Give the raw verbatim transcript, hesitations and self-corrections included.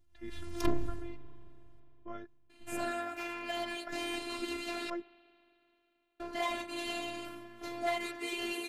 Let it be, let it be.